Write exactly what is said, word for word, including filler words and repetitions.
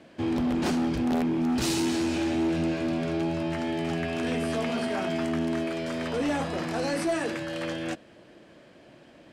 Thanks so much, guys. Приятно. Agradecer.